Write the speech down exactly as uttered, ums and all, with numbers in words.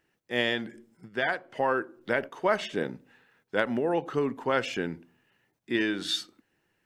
And that part, that question, that moral code question is